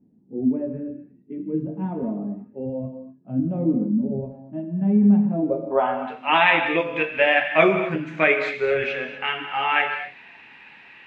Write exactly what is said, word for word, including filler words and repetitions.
or whether it was Arai or a Nolan or a name a helmet brand, I've looked at their open face version and I